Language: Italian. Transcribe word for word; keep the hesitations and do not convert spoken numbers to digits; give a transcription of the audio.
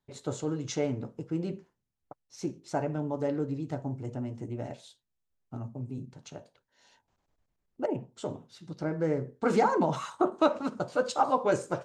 sto solo dicendo, e quindi sì, sarebbe un modello di vita completamente diverso. Sono convinta, certo. Beh, insomma, si potrebbe... Proviamo! Facciamo questa